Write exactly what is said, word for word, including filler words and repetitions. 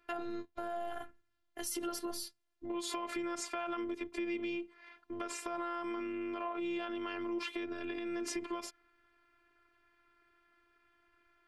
سي بلس بلس. بص هو في ناس فعلا بتبتدي بيه، بس انا من رأيي يعني ما يعملوش كده، لان السي بلس